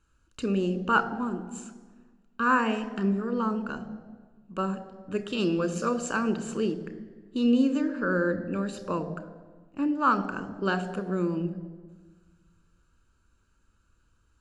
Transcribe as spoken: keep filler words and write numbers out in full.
to me but once. I am your Lanka." But the king was so sound asleep, he neither heard nor spoke, and Lanka left the room.